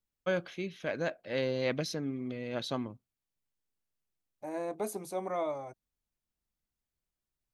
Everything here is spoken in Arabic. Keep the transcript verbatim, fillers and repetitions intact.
إيه رأيك فيه في أداء آه، باسم آه، سمرة؟ آه باسم سمرة